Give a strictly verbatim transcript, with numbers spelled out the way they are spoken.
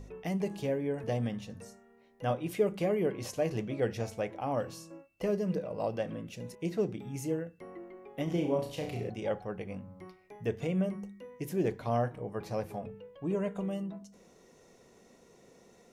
and the carrier dimensions. Now if your carrier is slightly bigger just like ours, tell them the allowed dimensions, it will be easier and they won't check it at the airport again. The payment is with a card over telephone. We recommend